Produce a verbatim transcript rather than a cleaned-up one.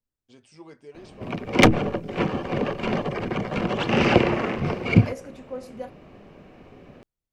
J'ai toujours été riche par rapport à... Est-ce que tu considères